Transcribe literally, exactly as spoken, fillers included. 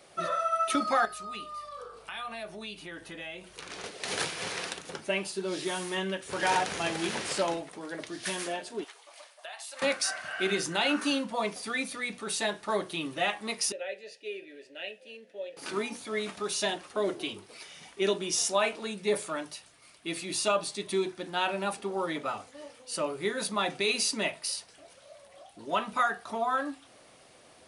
Two parts wheat. I don't have wheat here today. Thanks to those young men that forgot my wheat, so we're going to pretend that's wheat. That's the mix. It is nineteen point three three percent protein. That mix that I just gave you is nineteen point three three percent protein. It'll be slightly different if you substitute, but not enough to worry about. So here's my base mix. One part corn,